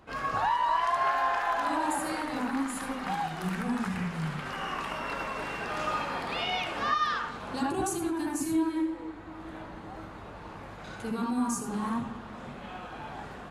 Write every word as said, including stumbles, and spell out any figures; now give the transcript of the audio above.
La prossima canzone che vamos a suonar